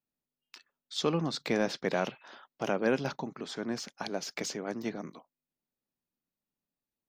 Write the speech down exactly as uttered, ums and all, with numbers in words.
Solo nos queda esperar para ver las conclusiones a las que se van llegando.